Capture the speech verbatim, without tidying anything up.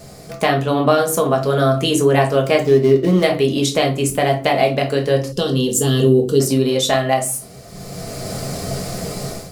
Templomban szombaton a tíz órától kezdődő ünnepi istentisztelettel egybekötött tanévzáró közgyűlésen lesz.